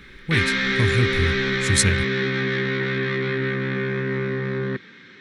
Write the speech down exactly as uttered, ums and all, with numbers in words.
"Wait, I'll help you," she said.